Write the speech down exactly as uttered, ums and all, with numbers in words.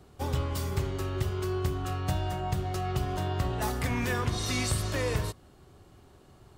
Like an empty space.